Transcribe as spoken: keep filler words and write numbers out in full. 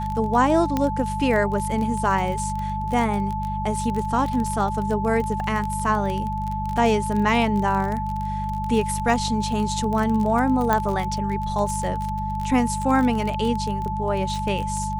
The wild look of fear was in his eyes. Then, as he bethought himself of the words of Aunt Sally, "They is a man thar," the expression changed to one more malevolent and repulsive, transforming and aging the boyish face.